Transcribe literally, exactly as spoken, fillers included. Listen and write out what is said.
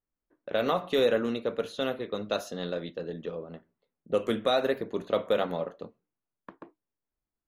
Ranocchio era l'unica persona che contasse nella vita del giovane, dopo il padre che purtroppo era morto.